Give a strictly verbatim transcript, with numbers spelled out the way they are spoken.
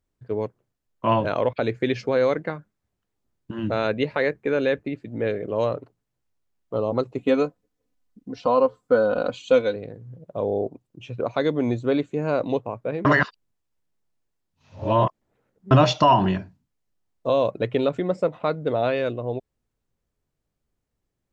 برضه. يعني اه. اروح الف لي شويه وارجع. امم. فدي حاجات كده اللي هي بتيجي في دماغي، اللي هو ما لو عملت كده مش هعرف آه، اشتغل يعني، او مش هتبقى حاجه بالنسبه لي فيها متعه، فاهم؟ اه، ملهاش طعم يعني. اه، لكن لو في مثلا حد معايا اللي هو